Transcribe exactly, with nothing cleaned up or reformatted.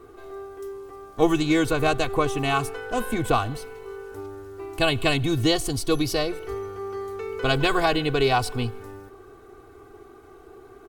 Over the years, I've had that question asked a few times. Can I, can I do this and still be saved? But I've never had anybody ask me,